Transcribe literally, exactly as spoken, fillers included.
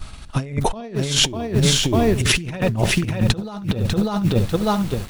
I inquired, I inquired, inquired if he had, if he had to London, to London, to London.